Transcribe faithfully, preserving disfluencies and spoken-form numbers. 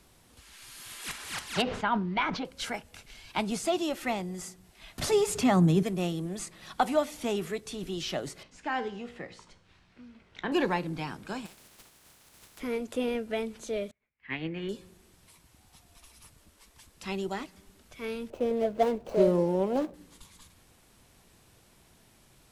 It's a magic trick. And you say to your friends, please tell me the names of your favorite T V shows. Skylar, you first. I'm going to write them down. Go ahead. Tiny Adventures. Tiny? Tiny what? Tiny Adventures.